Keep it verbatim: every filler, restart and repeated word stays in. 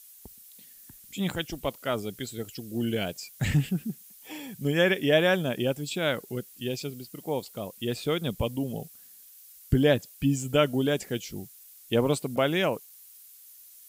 Вообще не хочу подкаст записывать, я хочу гулять. Но я, я реально, я отвечаю, вот я сейчас без приколов сказал, я сегодня подумал, блядь, пизда, гулять хочу. Я просто болел,